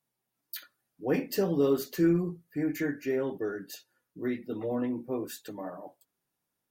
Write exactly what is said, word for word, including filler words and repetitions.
Wait till those two future jailbirds read the Morning Post tomorrow.